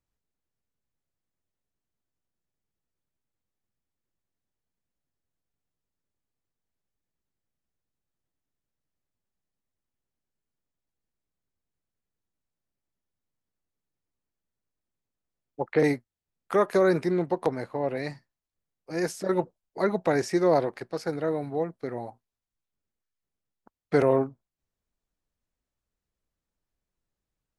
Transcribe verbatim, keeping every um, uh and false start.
Ok, creo que ahora entiendo un poco mejor, ¿eh? Es algo, algo parecido a lo que pasa en Dragon Ball, pero, pero